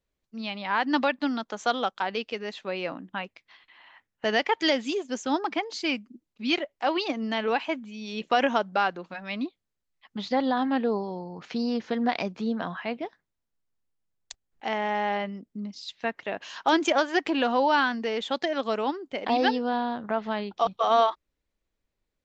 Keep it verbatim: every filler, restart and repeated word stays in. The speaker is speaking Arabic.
يعني قعدنا برضو نتسلق عليه كده شوية ونهايك. فده كانت لذيذ، بس هو ما كانش كبير قوي ان الواحد يفرهد بعده، فاهماني؟ مش ده اللي عمله في فيلم قديم او حاجة؟ آه مش فاكرة. اه انتي قصدك اللي هو عند شاطئ الغرام تقريبا. ايوه، برافو اه عليكي. اه